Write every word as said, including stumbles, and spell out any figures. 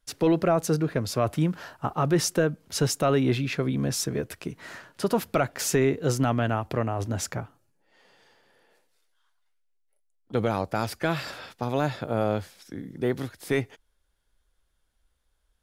spolupráce s Duchem svatým a abyste se stali Ježíšovými svědky. Co to v praxi znamená pro nás dneska? Dobrá otázka, Pavle. Nejprve chci